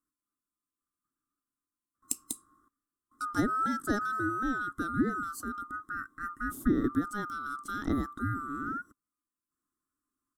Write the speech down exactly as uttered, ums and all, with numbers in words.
Em đã cho nên mẹ tiền huyên mà sao nó có mà ác phê biết ra thì chị em tụi